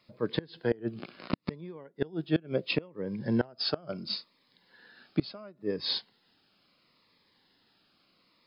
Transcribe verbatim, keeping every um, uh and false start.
participated, then you are illegitimate children and not sons. Beside this,